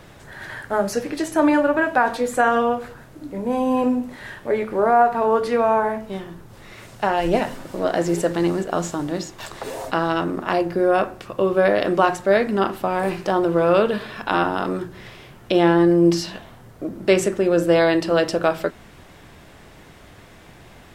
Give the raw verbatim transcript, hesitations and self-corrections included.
Um, so if you could just tell me a little bit about yourself, your name, where you grew up, how old you are. Yeah. Uh, yeah. Well, as you said, my name is Elle Saunders. Um, I grew up over in Blacksburg, not far down the road, um, and basically was there until I took off for